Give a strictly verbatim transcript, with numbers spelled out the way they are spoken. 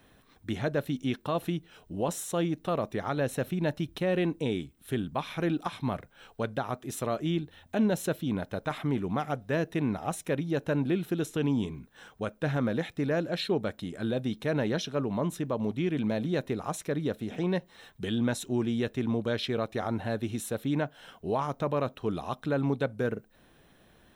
بهدف إيقاف والسيطرة على سفينة كارين إيه في البحر الأحمر. وادعت إسرائيل أن السفينة تحمل معدات عسكرية للفلسطينيين، واتهم الاحتلال الشوبكي الذي كان يشغل منصب مدير المالية العسكرية في حينه بالمسؤولية المباشرة عن هذه السفينة، واعتبرته العقل المدبر